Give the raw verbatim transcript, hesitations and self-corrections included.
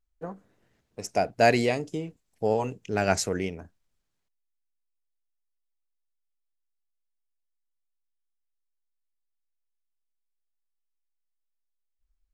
Está Daddy Yankee con La Gasolina.